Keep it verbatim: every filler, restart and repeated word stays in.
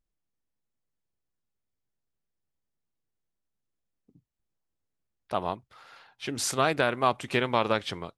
Tamam. Şimdi Snyder mi Abdülkerim Bardakçı mı?